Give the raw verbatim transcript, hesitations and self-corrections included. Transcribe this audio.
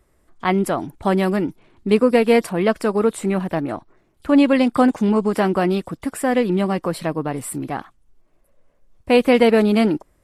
안정, 번영은 미국에게 전략적으로 중요하다며 토니 블링컨 국무부 장관이 곧 특사를 임명할 것이라고 말했습니다. 페이텔 대변인은